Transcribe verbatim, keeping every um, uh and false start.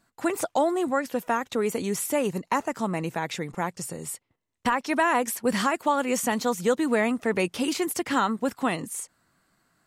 Quince only works with factories that use safe and ethical manufacturing practices. Pack your bags with high-quality essentials you'll be wearing for vacations to come with Quince.